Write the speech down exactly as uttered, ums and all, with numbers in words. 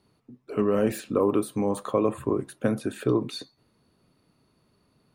The rice loaders most colorful, expensive films.